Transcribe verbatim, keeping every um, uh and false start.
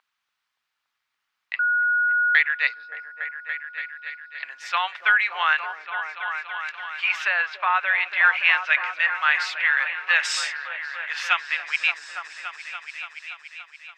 Greater days. And in Psalm thirty-one, he says, Father, into your hands I commit my spirit. This is something we need.